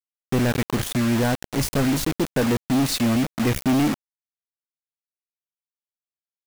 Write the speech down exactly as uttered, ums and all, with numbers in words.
de la recursividad establece que tal definición define